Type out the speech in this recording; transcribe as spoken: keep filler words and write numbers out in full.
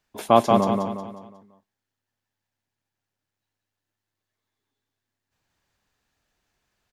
Fatima.